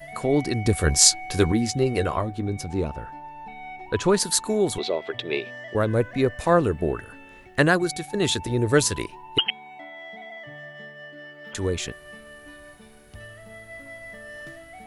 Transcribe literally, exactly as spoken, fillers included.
cold indifference to the reasoning and arguments of the other. A choice of schools was offered to me, where I might be a parlor boarder, and I was to finish at the university. Situation.